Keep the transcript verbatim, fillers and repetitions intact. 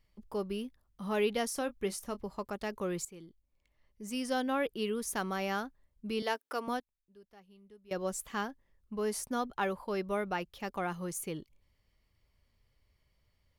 কবি হৰিদাসৰ পৃষ্ঠপোষকতা কৰিছিল, যিজনৰ ইৰুসামায়া বিলাক্কমত দুটা হিন্দু ব্যৱস্থা বৈষ্ণৱ আৰু শৈৱৰ ব্যাখ্যা কৰা হৈছিল।